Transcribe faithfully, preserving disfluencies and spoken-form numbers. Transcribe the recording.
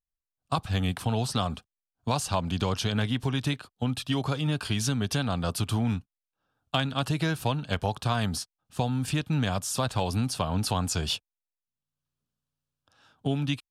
Abhängig von Russland. Was haben die deutsche Energiepolitik und die Ukraine-Krise miteinander zu tun? Ein Artikel von Epoch Times vom vierten März zweitausendzweiundzwanzig. Um die